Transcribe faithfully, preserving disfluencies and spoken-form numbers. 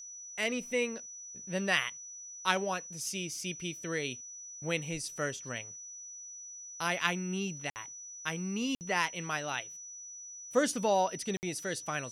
anything than that, I want to see C P three win his first ring. I I need that. I need that in my life. First of all, it's going to be his first finals